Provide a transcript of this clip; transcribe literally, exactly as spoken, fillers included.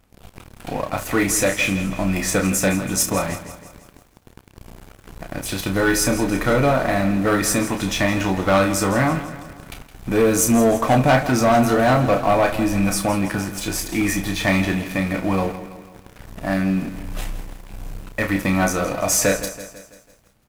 or a three section on the seven segment display. It's just a very simple decoder and very simple to change all the values around. There's more compact designs around, but I like using this one because it's just easy to change anything at will, and everything has a, a set